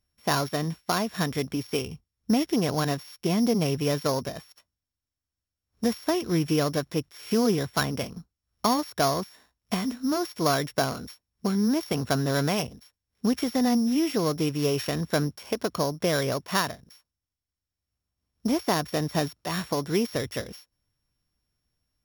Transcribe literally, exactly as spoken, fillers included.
one thousand five hundred B C, making it one of Scandinavia's oldest. The site revealed a peculiar finding. All skulls, and most large bones, were missing from the remains, which is an unusual deviation from typical burial patterns. This absence has baffled researchers.